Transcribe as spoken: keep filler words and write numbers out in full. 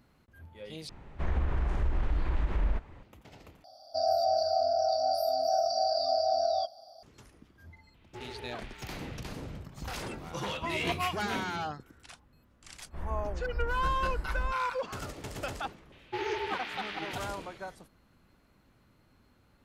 Yeah, he's. He's there. Oh, Nick! Wow! Oh. Turn around! No! Turn around, I got to.